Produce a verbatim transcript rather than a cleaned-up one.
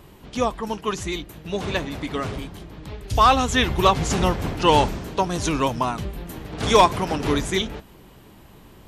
কিয় আক্ৰমণ কৰিছিল মহিলা শিল্পীগৰাকীক? পাল হাজিৰ গোলাপ হুছেইনৰ পুত্ৰ তমেজুৰ ৰহমান কিয় আক্ৰমণ কৰিছিল?